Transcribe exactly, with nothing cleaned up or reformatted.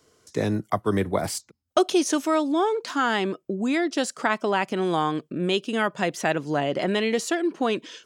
and upper Midwest. Okay, so for a long time, we're just crack-a-lacking along, making our pipes out of lead. And then at a certain point,